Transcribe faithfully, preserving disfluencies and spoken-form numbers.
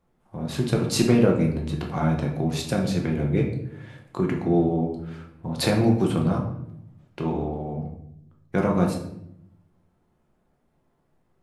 어, 실제로 지배력이 있는지도 봐야 되고, 시장 지배력이. 그리고 어, 재무 구조나 또 여러 가지